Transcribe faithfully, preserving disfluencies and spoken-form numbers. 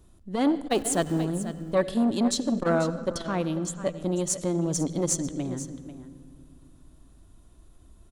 Then, quite suddenly, there came into the burrow the tidings that Phineas Finn was an innocent man.